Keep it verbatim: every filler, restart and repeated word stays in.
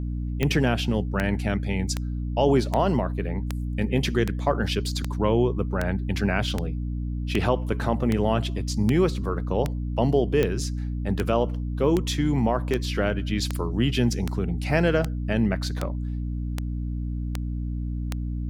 international brand campaigns, always-on marketing, and integrated partnerships to grow the brand internationally. She helped the company launch its newest vertical, Bumble Biz, and developed go-to-market strategies for regions including Canada and Mexico.